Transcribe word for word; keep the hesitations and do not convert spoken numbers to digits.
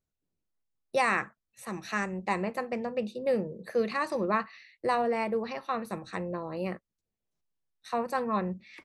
อยากสำคัญแต่ไม่จำเป็นต้องเป็นที่หนึ่งคือถ้าสมมติว่าเราแลดูให้ความสำคัญน้อยอ่ะเขาจะงอน